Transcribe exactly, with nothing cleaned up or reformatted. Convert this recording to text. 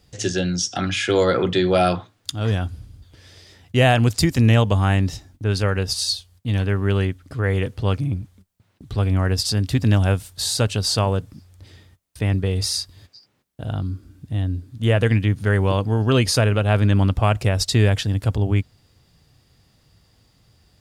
citizens, I'm sure it will do well. Oh yeah. Yeah. And with tooth and nail behind those artists, you know, they're really great at plugging, plugging artists, and Tooth and Nail have such a solid fan base. Um, and yeah, they're going to do very well. We're really excited about having them on the podcast too, actually in a couple of weeks.